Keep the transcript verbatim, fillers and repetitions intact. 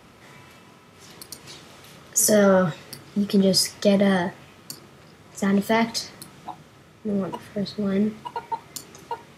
So you can just get a sound effect. We want the first one.